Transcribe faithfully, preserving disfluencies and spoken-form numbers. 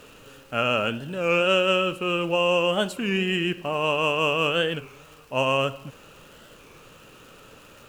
and never once repine on